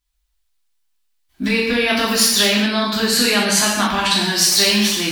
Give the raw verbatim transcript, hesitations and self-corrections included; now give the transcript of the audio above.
Vi börjar då vid strömmen och tog så gärna sagt när parten är strömslig.